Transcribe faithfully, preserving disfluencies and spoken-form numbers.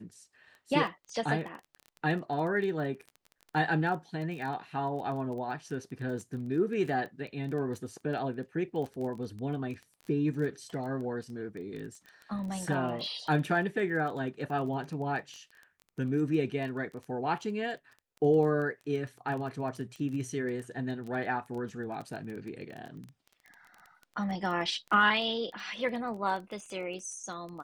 See, Yeah, just like I that. I'm already like I, I'm now planning out how I want to watch this because the movie that the Andor was the spin like the prequel for was one of my favorite Star Wars movies. Oh my So gosh. I'm trying to figure out like if I want to watch the movie again right before watching it, or if I want to watch the T V series and then right afterwards rewatch that movie again. Oh my gosh. I you're gonna love this series so